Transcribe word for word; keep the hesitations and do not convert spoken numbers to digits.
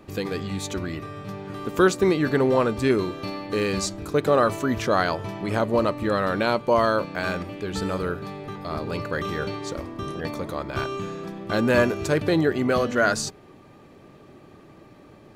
thing that you used to read. The first thing that you're going to want to do is click on our free trial. We have one up here on our nav bar, and there's another uh, link right here. So we're going to click on that. And then type in your email address